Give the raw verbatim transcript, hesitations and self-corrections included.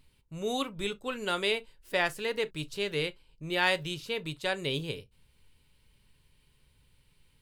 मूर बिल्कुल नमें फैसले दे पिच्छें दे न्यायधीशें बिच्चा नेईं हे।